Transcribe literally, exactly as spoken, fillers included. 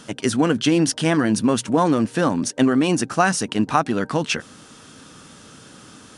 is one of James Cameron's most well-known films and remains a classic in popular culture.